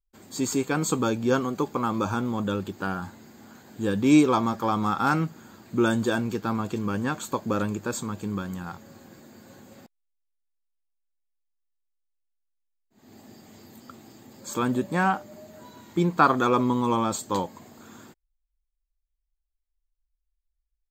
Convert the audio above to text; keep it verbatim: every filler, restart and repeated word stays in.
sisihkan sebagian untuk penambahan modal kita. Jadi lama-kelamaan belanjaan kita makin banyak, stok barang kita semakin banyak. Selanjutnya, pintar dalam mengelola stok.